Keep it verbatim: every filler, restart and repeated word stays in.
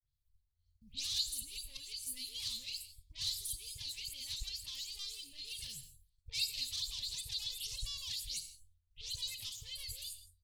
જ્યાં સુધી પોલીસ નહીં આવે ત્યાં સુધી તમે તેના પર કાર્યવાહી નહીં કરો. તે કહેવા પાછળ તમારો શું પાવર છે? શું તમે ડોક્ટર નથી?